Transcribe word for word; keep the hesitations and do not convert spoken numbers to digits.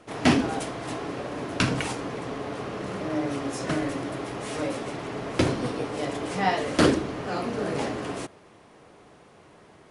Wait. Yeah, had it.